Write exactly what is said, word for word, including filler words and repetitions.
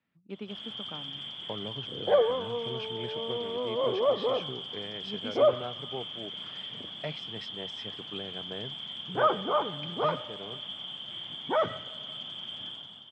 Γιατί γι' αυτούς το κάνουν. Ο λόγος που το έκανα, θέλω να σου μιλήσω πρώτα, γιατί η πρόσκλησή σου ε, σε θεωρώ έναν άνθρωπο που έχει την συναίσθηση αυτό που λέγαμε. Δεύτερον,